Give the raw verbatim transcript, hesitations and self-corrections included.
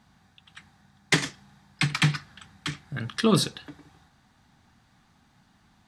and close it.